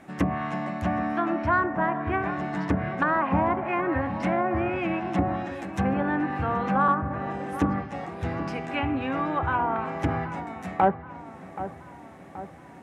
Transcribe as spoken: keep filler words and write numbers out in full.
Sometimes I get my head in a dilly, feeling so lost, ticking you off. Us, us, us.